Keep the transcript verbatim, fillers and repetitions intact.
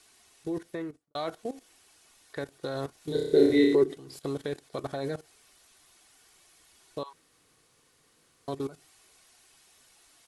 بور ثينجز عارفه، كانت آه، نزل دي برضه السنة اللي فاتت ولا حاجة. طب أقول لك